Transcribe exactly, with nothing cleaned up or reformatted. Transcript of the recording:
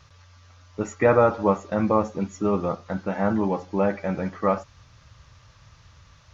The scabbard was embossed in silver, and the handle was black and encrusted.